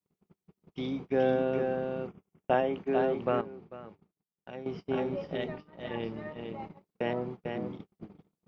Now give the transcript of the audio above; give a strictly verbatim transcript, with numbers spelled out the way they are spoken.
Tiger, Tiger Balm, Icing X and Pantene.